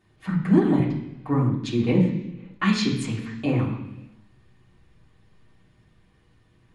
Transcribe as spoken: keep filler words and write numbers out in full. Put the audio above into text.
For good, groaned Judith. I should say for ill.